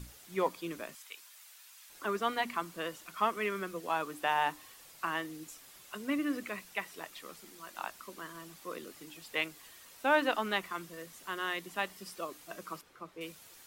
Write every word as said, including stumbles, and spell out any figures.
York University. I was on their campus. I can't really remember why I was there. And maybe there was a guest lecture or something like that. It caught my eye and I thought it looked interesting. So I was on their campus and I decided to stop at a Costa Coffee